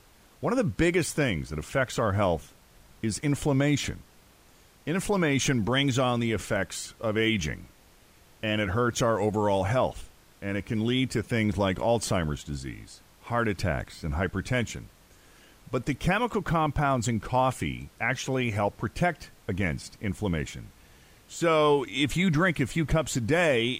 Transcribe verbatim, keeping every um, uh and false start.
One of the biggest things that affects our health is inflammation. Inflammation brings on the effects of aging, and it hurts our overall health, and it can lead to things like Alzheimer's disease, heart attacks, and hypertension. But the chemical compounds in coffee actually help protect against inflammation. So if you drink a few cups a day,